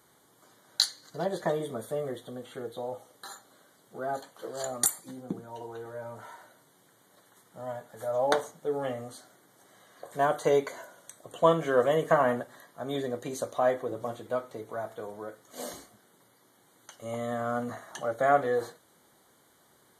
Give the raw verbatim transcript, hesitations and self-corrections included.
And I just kind of use my fingers to make sure it's all wrapped around evenly all the way around. Alright, I got all the rings. Now take a plunger of any kind. I'm using a piece of pipe with a bunch of duct tape wrapped over it. And what I found is